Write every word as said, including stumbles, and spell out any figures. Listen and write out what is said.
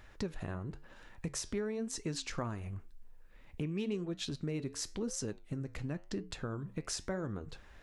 hand, experience is trying, a meaning which is made explicit in the connected term experiment.